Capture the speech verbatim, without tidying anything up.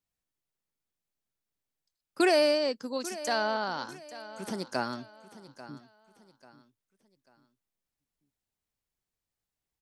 그래. 그거 그래, 진짜 그거 진짜 그렇다니까. 그렇다니까. 음. 그렇다니까. 그렇다니까.